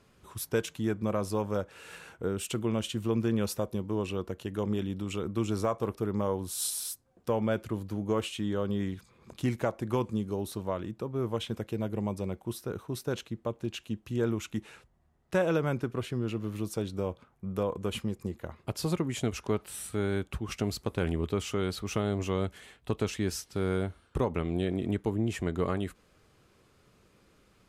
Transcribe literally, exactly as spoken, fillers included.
chusteczki jednorazowe, w szczególności w Londynie ostatnio było, że takiego mieli duży, duży zator, który miał sto metrów długości i oni kilka tygodni go usuwali. I to były właśnie takie nagromadzone chusteczki, patyczki, pieluszki. Te elementy prosimy, żeby wrzucać do, do, do śmietnika. A co zrobić na przykład z tłuszczem z patelni? Bo też słyszałem, że to też jest problem. Nie, nie, nie powinniśmy go ani w